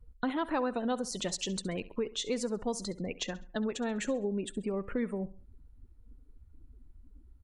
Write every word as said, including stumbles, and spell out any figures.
I have, however, another suggestion to make, which is of a positive nature, and which I am sure will meet with your approval.